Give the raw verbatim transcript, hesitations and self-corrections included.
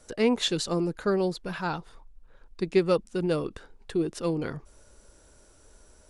anxious on the colonel's behalf to give up the note to its owner.